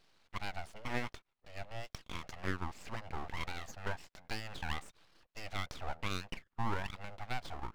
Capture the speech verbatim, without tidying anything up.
It is not unique into the swindle that is most dangerous, either to a bank or an individual.